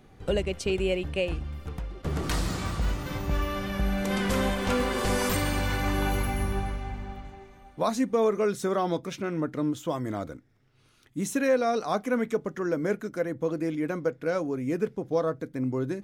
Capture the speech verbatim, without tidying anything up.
உலகச் செய்தி அறிக்கை. வாசிப்பவர்கள் சிவராமகிருஷ்ணன் மற்றும் சுவாமிநாதன். இஸ்ரேலால் ஆக்கிரமிக்கப்பட்டுள்ள மேற்கு கரை பகுதியில் இடம்பெற்ற ஒரு எதிர்ப்பு போராட்டத்தின் பொழுது